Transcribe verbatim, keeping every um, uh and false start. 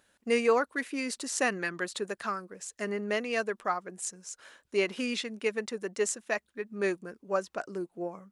New York refused to send members to the Congress, and in many other provinces, the adhesion given to the disaffected movement was but lukewarm.